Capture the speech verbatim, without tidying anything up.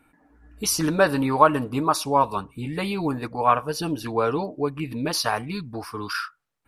Iselmaden yuɣalen d imaswaḍen, yella yiwen deg uɣerbaz amezwaru, wagi d Mass Ɛli Bufruc.